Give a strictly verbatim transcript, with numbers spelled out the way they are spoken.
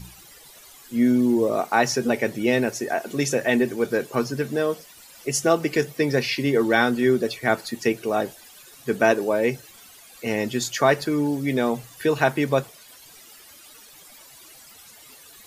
you, uh, I said like at the end, at least I ended with a positive note. It's not because things are shitty around you that you have to take life the bad way, and just try to, you know, feel happy about